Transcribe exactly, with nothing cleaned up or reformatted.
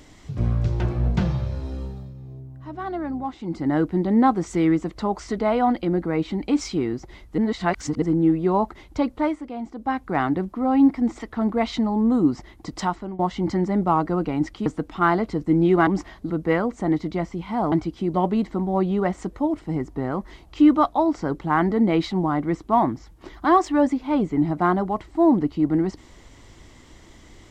Havana and Washington opened another series of talks today on immigration issues. The negotiations in New York take place against a background of growing con congressional moves to toughen Washington's embargo against Cuba. As the pilot of the new arms bill, Senator Jesse Helms, anti-Cuba, lobbied for more U S support for his bill. Cuba also planned a nationwide response. I asked Rosie Hayes in Havana what formed the Cuban response.